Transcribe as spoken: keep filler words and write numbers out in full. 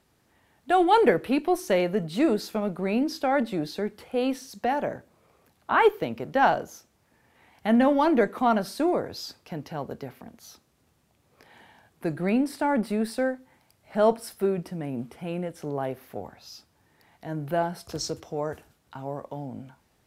No wonder people say the juice from a Green Star juicer tastes better. I think it does. And no wonder connoisseurs can tell the difference. The Green Star juicer helps food to maintain its life force and thus to support our own.